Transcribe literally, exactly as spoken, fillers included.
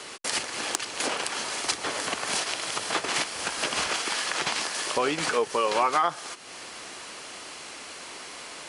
Choinka opolowana.